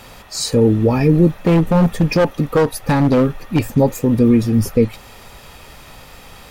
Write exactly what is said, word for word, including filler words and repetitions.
So why would they want to drop the gold standard if not for the reasons stated?